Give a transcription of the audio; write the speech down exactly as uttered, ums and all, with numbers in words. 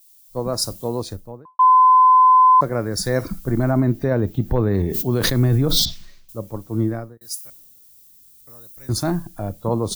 todas, a todos y a todas. Agradecer primeramente al equipo de U D G Medios la oportunidad de esta rueda de prensa, a todos los